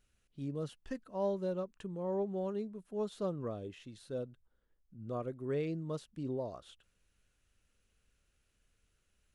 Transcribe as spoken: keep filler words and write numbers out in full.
"He must pick all that up tomorrow morning before sunrise," she said. "Not a grain must be lost."